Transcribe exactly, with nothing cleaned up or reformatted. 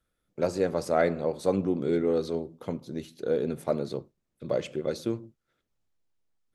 Lass ich einfach sein. Auch Sonnenblumenöl oder so kommt nicht äh, in eine Pfanne, so zum Beispiel, weißt du?